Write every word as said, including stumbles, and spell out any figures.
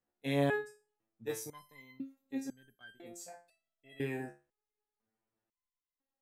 And this methane is emitted by the insect. It is